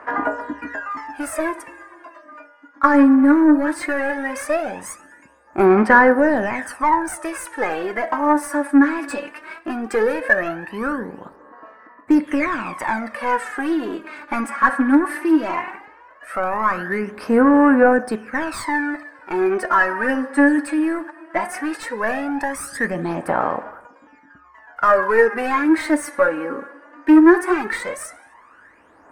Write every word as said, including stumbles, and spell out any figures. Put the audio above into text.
He said, I know what your illness is, and I will at once display the arts of magic in delivering you. Be glad and carefree, and have no fear, for I will cure your depression, and I will do to you that which went us to the meadow. I will be anxious for you. Be not anxious.